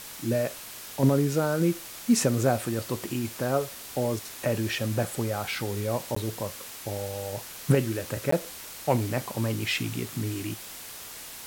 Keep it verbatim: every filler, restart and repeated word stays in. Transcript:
leanalizálni, hiszen az elfogyasztott étel az erősen befolyásolja azokat a vegyületeket, aminek a mennyiségét méri.